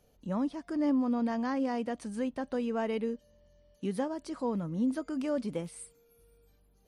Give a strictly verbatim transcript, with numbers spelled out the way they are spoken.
よんひゃくねんもの長い間続いたと言われる湯沢地方の民族行事です。